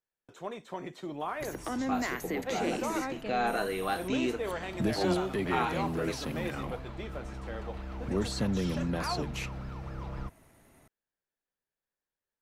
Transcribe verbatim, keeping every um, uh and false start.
twenty t22 Lions. On a massive chase. This is bigger than racing now. We're sending a message.